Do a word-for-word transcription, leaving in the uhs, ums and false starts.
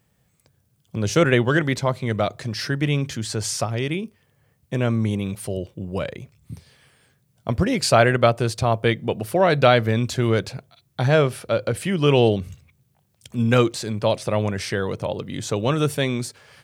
On the show today, we're going to be talking about contributing to society in a meaningful way. I'm pretty excited about this topic, but before I dive into it, I have a, a few little notes and thoughts that I want to share with all of you. So one of the things